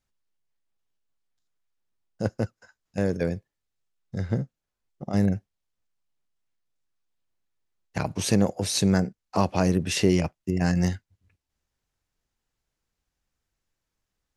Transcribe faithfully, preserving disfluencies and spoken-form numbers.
Evet, evet. Hı hı. Aynen. Ya bu sene Osimhen apayrı bir şey yaptı yani.